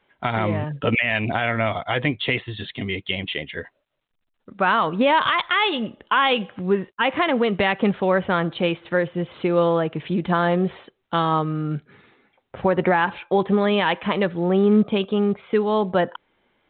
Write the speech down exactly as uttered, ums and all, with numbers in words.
Um, yeah. But man, I don't know. I think Chase is just going to be a game changer. Wow. Yeah, I I, I was I kind of went back and forth on Chase versus Sewell like a few times um, for the draft. Ultimately, I kind of leaned taking Sewell, but